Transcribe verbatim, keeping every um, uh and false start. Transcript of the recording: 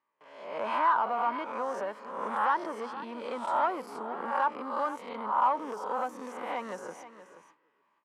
Er aber war mit Josef und wandte sich ihm in Treue zu und gab ihm Gunst in den Augen des Obersten des Gefängnisses.